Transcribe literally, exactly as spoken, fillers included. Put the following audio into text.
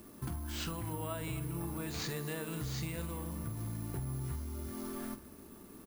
Solo hay nubes en el cielo.